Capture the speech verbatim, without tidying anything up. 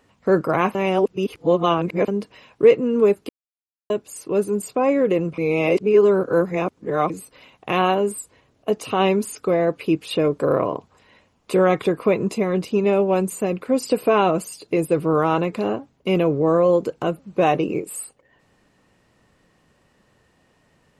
Her graphic novel, written with lips, was inspired in popular Erhard as a Times Square peep show girl. Director Quentin Tarantino once said, Krista Faust is a Veronica in a world of Bettys.